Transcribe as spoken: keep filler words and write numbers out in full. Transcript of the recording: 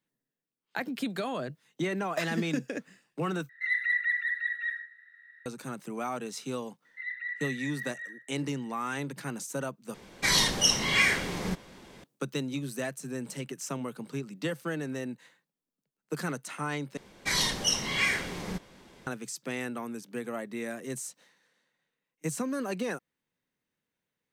I can keep going. Yeah, no, and I mean, one of the things kind of throughout is he'll he'll use that ending line to kind of set up the, but then use that to then take it somewhere completely different, and then the kind of tying thing kind of expand on this bigger idea. It's it's something again.